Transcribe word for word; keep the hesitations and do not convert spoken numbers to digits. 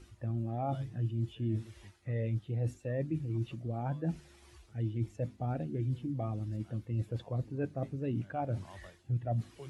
Então lá a gente, é, a gente recebe, a gente guarda, a gente separa e a gente embala, né? Então tem essas quatro etapas aí. Cara, eu, tra